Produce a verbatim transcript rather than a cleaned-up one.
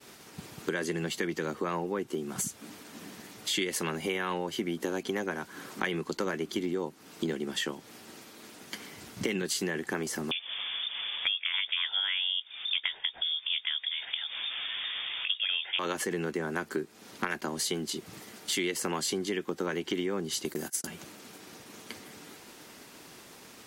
ブラジルの人々が不安を覚えています。主イエス様の平安を日々いただきながら歩むことができるよう祈りましょう。天の父なる神様、騒がせるのではなく、あなたを信じ、主イエス様を信じることができるようにしてください。